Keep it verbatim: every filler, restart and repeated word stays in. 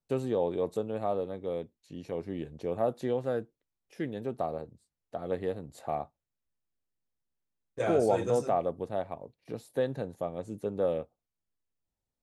就是有有针对他的那个击球去研究，他季后赛去年就打的打的也很差，对啊，过往都打的不太好，就 Stanton 反而是真的